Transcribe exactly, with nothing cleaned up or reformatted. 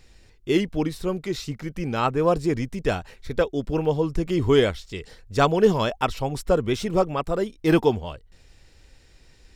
এই পরিশ্রমকে স্বীকৃতি না দেওয়ার যে রীতিটা, সেটা ওপরমহল থেকেই হয়ে আসছে, যা মনে হয়, আর সংস্থার বেশিরভাগ মাথারাই এরকম হয়।